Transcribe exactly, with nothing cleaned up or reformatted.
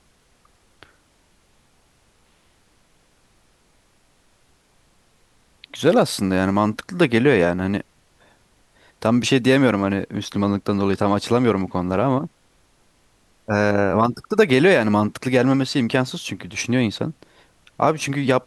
Güzel aslında yani mantıklı da geliyor yani hani tam bir şey diyemiyorum hani Müslümanlıktan dolayı tam açılamıyorum bu konulara ama eee, mantıklı da geliyor yani mantıklı gelmemesi imkansız çünkü düşünüyor insan. Abi çünkü